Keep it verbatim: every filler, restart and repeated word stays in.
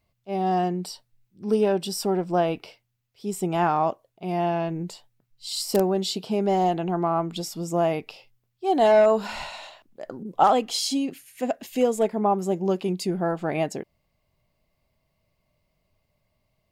and Leo just sort of like piecing out. And so when she came in and her mom just was like, you know, like she f- feels like her mom is like looking to her for answers.